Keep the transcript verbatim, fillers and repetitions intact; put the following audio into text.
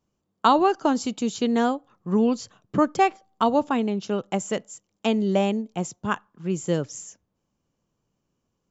Our constitutional rules protect our financial assets and land as part reserves